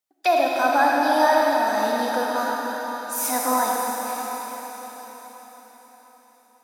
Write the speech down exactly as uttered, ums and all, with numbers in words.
ってるカバンにあるのはエニグマ。すごい。